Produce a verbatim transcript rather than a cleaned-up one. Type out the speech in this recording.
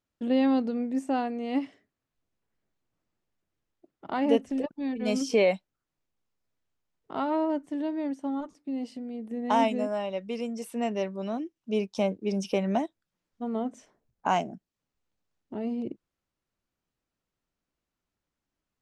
Hatırlayamadım bir saniye. Ay Dıt dıt hatırlamıyorum. güneşi. Aa hatırlamıyorum. Sanat güneşi miydi? Aynen Neydi? öyle. Birincisi nedir bunun? Bir ke birinci kelime. Sanat. Aynen. Ay